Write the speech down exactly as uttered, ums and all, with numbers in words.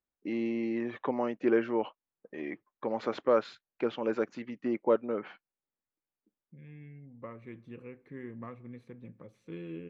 Et comment étaient les jours? Et comment ça se passe? Quelles sont les activités? Quoi de neuf? Hmm, bah, je dirais que ma journée s'est bien passée.